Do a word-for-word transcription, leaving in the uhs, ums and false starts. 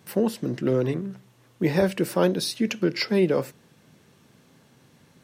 reinforcement learning, we have to find a suitable trade-off